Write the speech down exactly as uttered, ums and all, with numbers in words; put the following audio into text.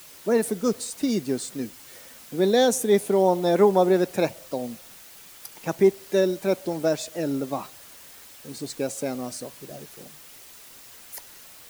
Vad är det för gudstid just nu? Vi läser ifrån Romarbrevet tretton, kapitel tretton, vers elva. Och så ska jag säga några saker därifrån.